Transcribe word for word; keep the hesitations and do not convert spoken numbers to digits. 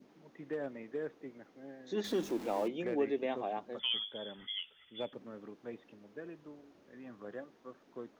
知识图条，英国这边好像很。Западноевропейски модели до един вариант, в който